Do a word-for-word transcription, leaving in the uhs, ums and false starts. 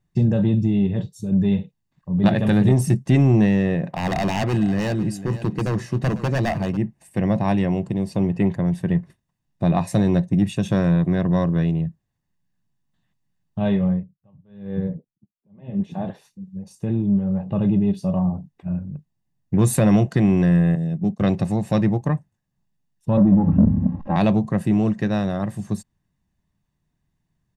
ستين ده بيدي هرتز قد ايه؟ او لا، بيدي ال كام ثلاثين فريم؟ ستين آه، على العاب اللي هي الاي سبورت وكده والشوتر وكده، لا هيجيب فريمات عاليه، ممكن يوصل ميتين كمان فريم. فالاحسن انك تجيب شاشه مية واربعة واربعين يعني. ايوه ايوه. طب آه، تمام، مش عارف ستيل محتار اجيب ايه بصراحه. ك- بص انا ممكن آه، بكره، انت فوق فاضي بكره؟ فاضي بكره. تعالى بكره في مول كده انا عارفه في وسط